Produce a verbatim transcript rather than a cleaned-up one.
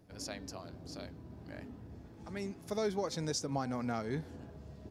at the same time. So, yeah. I mean, for those watching this that might not know,